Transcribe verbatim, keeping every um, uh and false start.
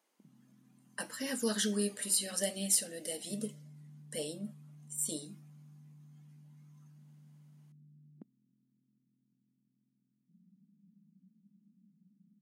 Après avoir joué plusieurs années sur le David, Payne, C.